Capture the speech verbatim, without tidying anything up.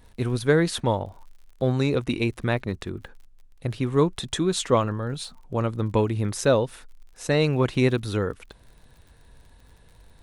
It was very small, only of the eighth magnitude, and he wrote to two astronomers, one of them Bode himself, saying what he had observed.